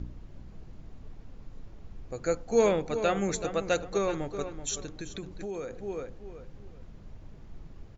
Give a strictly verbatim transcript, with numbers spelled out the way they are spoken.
По какому? Потому что по такому, что ты тупой.